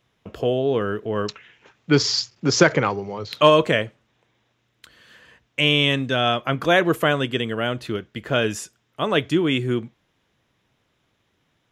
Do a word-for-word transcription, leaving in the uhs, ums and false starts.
poll or or this the second album was. Oh, okay. And uh, I'm glad we're finally getting around to it because unlike Dewey, who